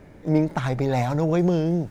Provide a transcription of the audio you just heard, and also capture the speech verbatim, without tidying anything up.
มิงตายไปแล้วนะเว้ยมึง